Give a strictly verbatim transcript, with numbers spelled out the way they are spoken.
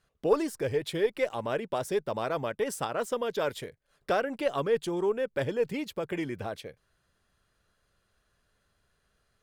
Police કહે છે કે, અમારી પાસે તમારા માટે સારા સમાચાર છે, કારણ કે અમે ચોરોને પહેલેથી જ પકડી લીધા છે.